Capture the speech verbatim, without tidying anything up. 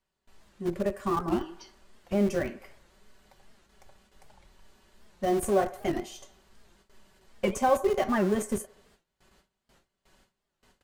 and put a comma, and drink. Then select finished. It tells me that my list is